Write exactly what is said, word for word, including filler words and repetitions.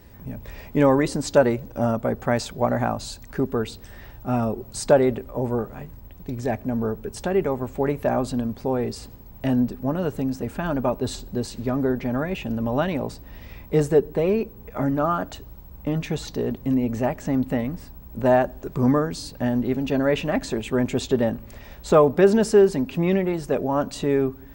Yeah. You know, a recent study uh, by Price Waterhouse Coopers uh, studied over, I, the exact number, but studied over forty thousand employees. And one of the things they found about this, this younger generation, the millennials, is that they are not interested in the exact same things that the boomers and even Generation Xers were interested in. So businesses and communities that want to